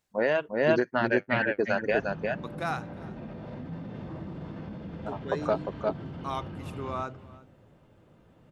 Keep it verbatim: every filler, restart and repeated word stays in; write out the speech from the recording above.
वो यार वो यार जितना जितना के साथ यार साथ यार पक्का। तो भाई पक्का पक्का आपकी शुरुआत